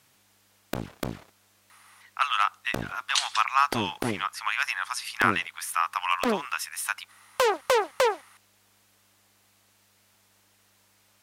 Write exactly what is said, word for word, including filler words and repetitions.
Allora, eh, abbiamo parlato, fino a, siamo arrivati nella fase finale di questa tavola rotonda, siete stati